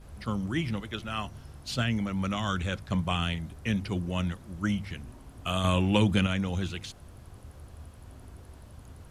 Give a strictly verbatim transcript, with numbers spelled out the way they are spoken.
term regional because now Sangamon and Menard have combined into one region. Uh, Logan, I know, has ex-